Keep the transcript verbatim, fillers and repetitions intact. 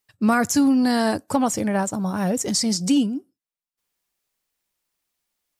Maar toen uh, kwam dat inderdaad allemaal uit. En sindsdien